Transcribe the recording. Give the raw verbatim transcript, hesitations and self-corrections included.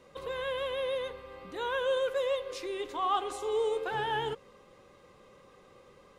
Del vincitor super